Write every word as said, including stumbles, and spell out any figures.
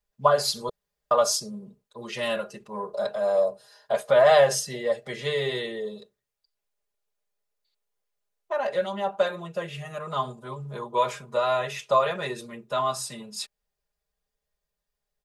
Mas se você fala assim, o gênero tipo é, é, F P S, R P G. Cara, eu não me apego muito a gênero, não, viu? Eu gosto da história mesmo. Então, assim,